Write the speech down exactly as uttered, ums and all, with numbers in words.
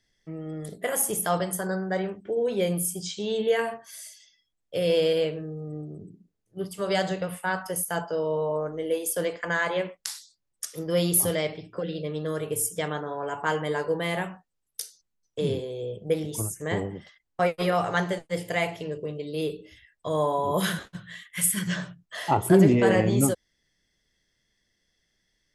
Mm, però sì, stavo pensando ad andare in Puglia, in Sicilia e mm, l'ultimo viaggio che ho fatto è stato nelle isole Canarie, in due Ah, isole piccoline, minori, che si chiamano La Palma e La Gomera, mm, e bellissime. conosco. Poi io amante del trekking, quindi lì ho... è stato, è Ah, stato il quindi eh, paradiso. no-